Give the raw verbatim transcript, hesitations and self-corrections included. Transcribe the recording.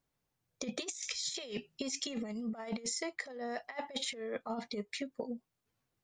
The disc shape is given by the circular aperture of the pupil.